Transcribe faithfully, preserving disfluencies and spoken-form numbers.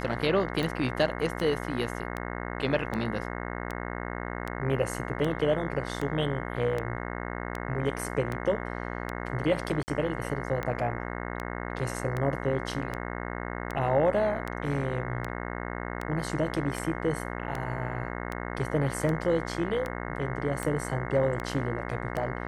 extranjero, tienes que visitar este, este y este. ¿Qué me recomiendas? Mira, si te tengo que dar un resumen eh, muy expedito, tendrías que visitar el desierto de Atacama, que es el norte de Chile. Ahora, eh, una ciudad que visites a, que está en el centro de Chile vendría a ser Santiago de Chile, la capital.